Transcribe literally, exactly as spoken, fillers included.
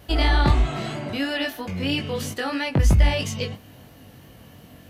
Beautiful people still make mistakes. It